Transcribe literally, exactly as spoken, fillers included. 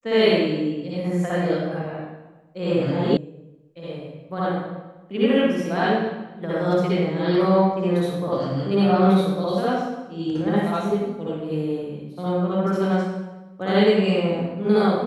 Sí, es necesario descargar. Eh, ahí, eh, bueno, primero y principal, los dos tienen algo, tienen sus cosas, tienen cada uno sus cosas y no es fácil porque son dos personas, ponele que uno